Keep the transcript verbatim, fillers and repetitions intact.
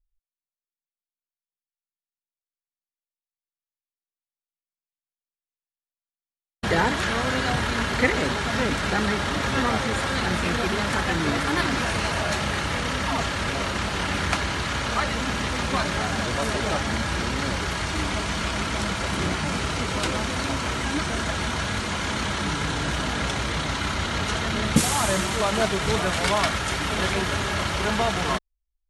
그래, 그래. 그다음에 당신끼리 하다니. La mia tutto da qua,